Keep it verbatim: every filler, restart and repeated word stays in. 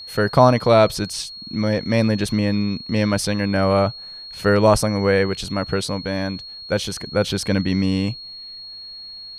For Colony Collapse, it's mainly just me and me and my singer Noah. For Lost Along the Way, which is my personal band, that's just that's just gonna be me.